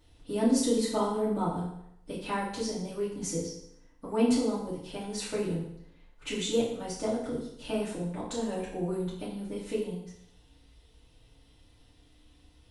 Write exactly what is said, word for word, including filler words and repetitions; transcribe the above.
He understood his father and mother, their characters and their weaknesses, and went along with a careless freedom, which was yet most delicately careful not to hurt or wound any of their feelings.